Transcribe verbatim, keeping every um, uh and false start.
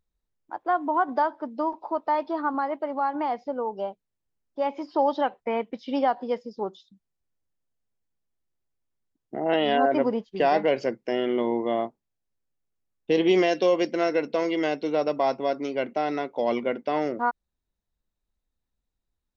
मतलब बहुत दक दुख होता है कि हमारे परिवार में ऐसे लोग हैं कि ऐसी सोच रखते हैं, पिछड़ी जाति जैसी सोच। हाँ बहुत यार, ही अब बुरी चीज क्या है। कर सकते हैं इन लोगों का। फिर भी मैं तो अब इतना करता हूँ कि मैं तो ज्यादा बात बात नहीं करता, ना कॉल करता हूँ। हाँ